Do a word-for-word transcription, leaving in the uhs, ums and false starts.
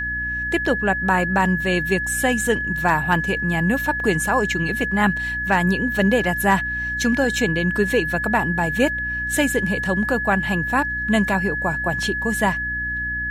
Tiếp tục loạt bài bàn về việc xây dựng và hoàn thiện nhà nước pháp quyền xã hội chủ nghĩa Việt Nam và những vấn đề đặt ra, chúng tôi chuyển đến quý vị và các bạn bài viết Xây dựng hệ thống cơ quan hành pháp, nâng cao hiệu quả quản trị quốc gia.